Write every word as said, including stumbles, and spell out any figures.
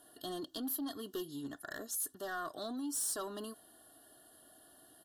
in an infinitely big universe, there are only so many